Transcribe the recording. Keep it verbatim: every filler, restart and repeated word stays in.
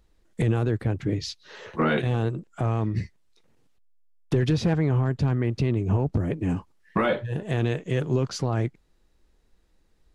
in other countries. Right. And um, they're just having a hard time maintaining hope right now. Right. And it, it looks like